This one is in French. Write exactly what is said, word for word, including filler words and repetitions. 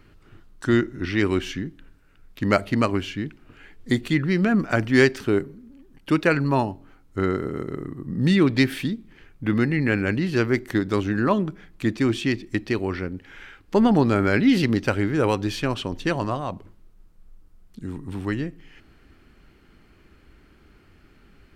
que j'ai reçu, qui m'a, qui m'a reçu, et qui lui-même a dû être totalement euh, mis au défi de mener une analyse avec, dans une langue qui était aussi hétérogène. Pendant mon analyse, il m'est arrivé d'avoir des séances entières en arabe. Vous, vous voyez ?